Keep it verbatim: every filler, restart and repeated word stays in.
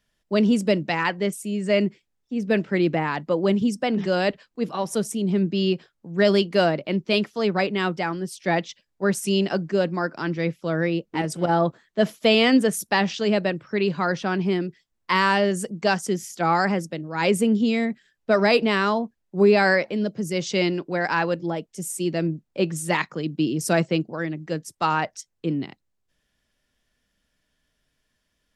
when he's been bad this season, he's been pretty bad. But when he's been good, we've also seen him be really good. And thankfully right now down the stretch, we're seeing a good Marc-Andre Fleury as well. The fans especially have been pretty harsh on him as Gus's star has been rising here. But right now we are in the position where I would like to see them exactly be. So I think we're in a good spot in net.